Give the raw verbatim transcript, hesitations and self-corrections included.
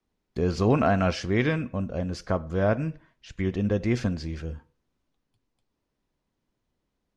Der Sohn einer Schwedin und eines Kapverden spielt in der Defensive.